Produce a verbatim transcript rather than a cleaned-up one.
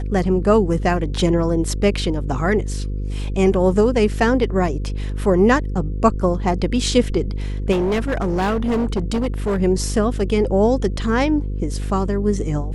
let him go without a general inspection of the harness. And although they found it right, for not a buckle had to be shifted, they never allowed him to do it for himself again all the time his father was ill.